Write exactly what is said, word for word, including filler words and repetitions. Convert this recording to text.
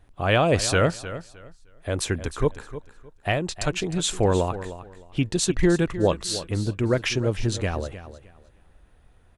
"Aye, aye, sir," answered the cook, and, touching his forelock, he disappeared at once in the direction of his galley.